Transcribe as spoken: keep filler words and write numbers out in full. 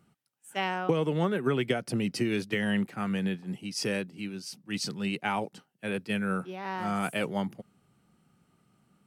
So, well, the one that really got to me, too, is Darren commented, and he said he was recently out at a dinner yes. uh, at one point.